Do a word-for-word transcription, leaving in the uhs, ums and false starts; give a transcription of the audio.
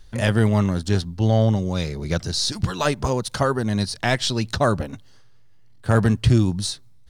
Everyone was just blown away. We got this super light bow. It's carbon, and it's actually carbon. Carbon tubes